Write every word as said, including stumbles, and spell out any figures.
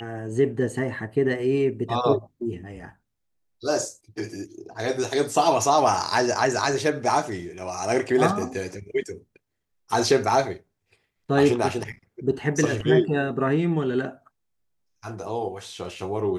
زبدة سايحة كده، ايه بتاكل اه فيها يعني. لا س- الحاجات دي حاجات صعبه صعبه، عايز عايز عايز شاب عافي، لو على غير كبير ت- اه. ت- تموته. عايز شاب عافي عشان طيب، عشان حاجة بتحب صحي الاسماك فيه. يا ابراهيم ولا لا؟ عند اه وش الشوار